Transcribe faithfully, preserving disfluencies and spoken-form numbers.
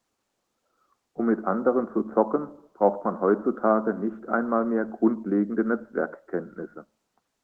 Um mit anderen zu zocken, braucht man heutzutage nicht einmal mehr grundlegende Netzwerkkenntnisse.